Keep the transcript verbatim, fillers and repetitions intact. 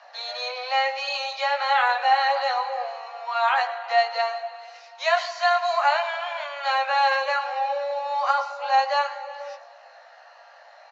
الذي جمع ماله وعدده يحسب أن ماله أخلده